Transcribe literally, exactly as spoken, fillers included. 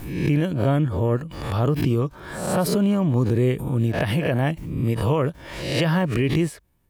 ᱛᱤᱱᱟᱹᱜ ᱜᱟᱱ ᱦᱚᱲ ᱵᱷᱟᱨᱚᱛᱤᱭᱚ ᱥᱟᱥᱚᱱᱤᱭᱟᱹ ᱢᱩᱫᱽᱨᱮ ᱩᱱᱤ ᱛᱟᱦᱮᱸ ᱠᱟᱱᱟᱭ ᱢᱤᱫ ᱦᱚᱲ ᱡᱟᱦᱟᱸᱭ ᱵᱨᱤᱴᱤᱥ